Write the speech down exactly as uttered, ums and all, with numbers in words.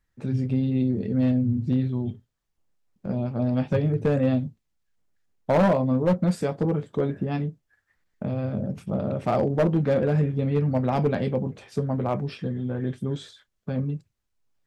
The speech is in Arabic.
تريزيجيه، امام، زيزو. آه محتاجين ايه تاني يعني؟ اه انا بقول لك نفسي يعتبر الكواليتي يعني. آه ف... ف... وبرضه الج- الاهلي الجماهير هم بيلعبوا لعيبه برضه، تحسهم ما بيلعبوش لل... للفلوس، فاهمني؟